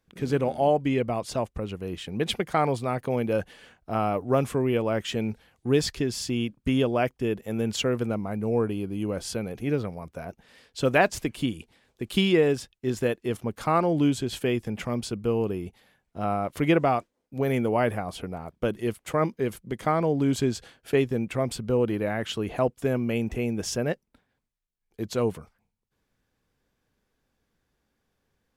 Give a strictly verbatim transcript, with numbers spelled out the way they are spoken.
because it'll all be about self-preservation. Mitch McConnell's not going to uh, run for re-election, risk his seat, be elected, and then serve in the minority of the U S Senate. He doesn't want that. So that's the key. The key is is that if McConnell loses faith in Trump's ability, uh, forget about winning the White House or not, but if Trump, if McConnell loses faith in Trump's ability to actually help them maintain the Senate, it's over.